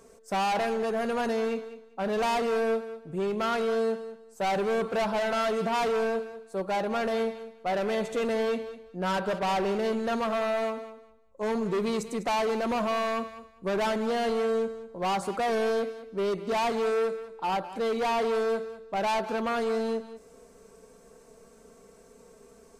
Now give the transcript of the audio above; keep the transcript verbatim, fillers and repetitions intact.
सारंग धन्वने अनलाय भीमाय सर्वप्रहरणायुधाय सुकर्मणे परमेष्टिने नागपालिने नमः। ओम दिवि स्थिताय नमः। वदान्याय वासुकये वेद्याय आत्रेयाय पराक्रमाय